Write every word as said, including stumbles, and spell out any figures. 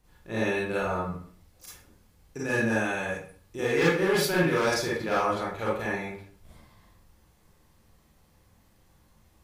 And, um, and then, uh, yeah, you ever spend your last fifty dollars on cocaine?